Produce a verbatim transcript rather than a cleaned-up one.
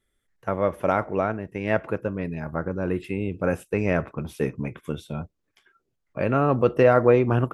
Tava fraco lá, né? Tem época também, né? A vaca da leite parece que tem época, não sei como é que funciona. Aí não, eu botei água aí, mas nunca